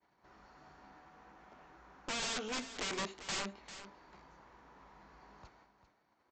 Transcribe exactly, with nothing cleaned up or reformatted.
положить сто листов